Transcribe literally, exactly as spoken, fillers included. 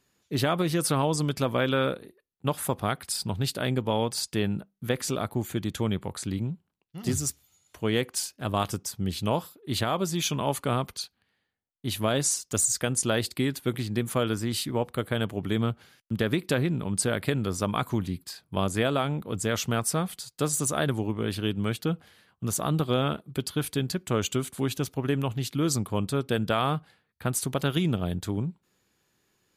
Ich habe hier zu Hause mittlerweile noch verpackt, noch nicht eingebaut, den Wechselakku für die Tonybox liegen. Hm. Dieses Projekt erwartet mich noch. Ich habe sie schon aufgehabt. Ich weiß, dass es ganz leicht geht. Wirklich in dem Fall, da sehe ich überhaupt gar keine Probleme. Der Weg dahin, um zu erkennen, dass es am Akku liegt, war sehr lang und sehr schmerzhaft. Das ist das eine, worüber ich reden möchte. Und das andere betrifft den Tiptoy-Stift, wo ich das Problem noch nicht lösen konnte, denn da kannst du Batterien reintun.